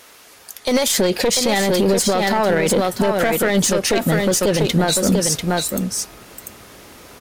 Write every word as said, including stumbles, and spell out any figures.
Initially, Christianity, Initially, was, Christianity well was well tolerated, though preferential, though preferential treatment was given to Muslims. Was given to Muslims.